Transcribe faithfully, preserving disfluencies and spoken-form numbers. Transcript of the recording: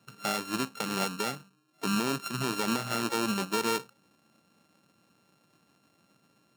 hazirikanwaga umunsi mpuzamahanga w'umugore